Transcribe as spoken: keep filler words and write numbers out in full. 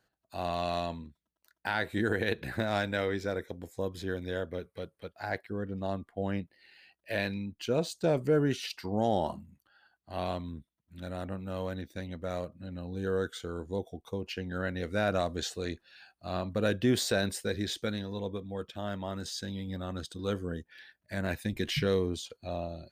Um, accurate. I know he's had a couple flubs here and there, but but but accurate and on point, and just uh, very strong. Um, and I don't know anything about you know lyrics or vocal coaching or any of that, obviously, um, but I do sense that he's spending a little bit more time on his singing and on his delivery, and I think it shows uh,